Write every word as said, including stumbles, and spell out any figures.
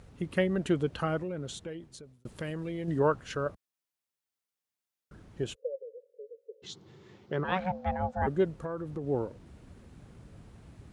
He came into the title and estates of the family in Yorkshire. His father was a priest, and I had been over a good part of the world.